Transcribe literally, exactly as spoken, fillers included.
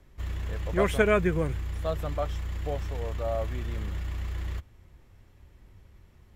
E, pa još se radi gore. Sad sam baš pošao da vidim